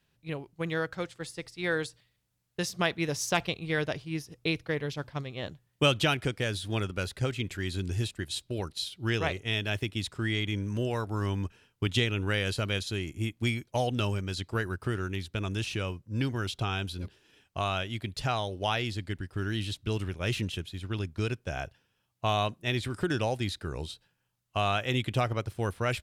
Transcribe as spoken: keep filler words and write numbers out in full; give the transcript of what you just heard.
you know, when you're a coach for six years, this might be the second year that he's eighth graders are coming in. Well, John Cook has one of the best coaching trees in the history of sports, really. Right. And I think he's creating more room with Jalen Reyes. Obviously, he, we all know him as a great recruiter, and he's been on this show numerous times. And yep. uh, you can tell why he's a good recruiter. He just builds relationships. He's really good at that. Uh, and he's recruited all these girls. Uh, and you could talk about the four freshmen.